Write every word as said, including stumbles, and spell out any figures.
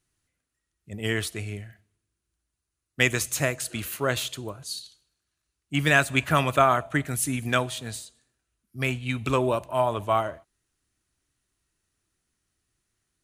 and ears to hear. May this text be fresh to us. Even as we come with our preconceived notions, may you blow up all of our